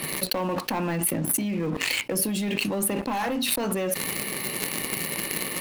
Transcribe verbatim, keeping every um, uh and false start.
o estômago está mais sensível, eu sugiro que você pare de fazer as